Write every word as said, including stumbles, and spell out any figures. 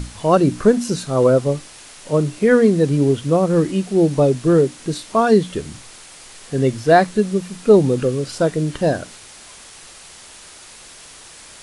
Haughty princess, however, on hearing that he was not her equal by birth, despised him, and exacted the fulfillment of a second task.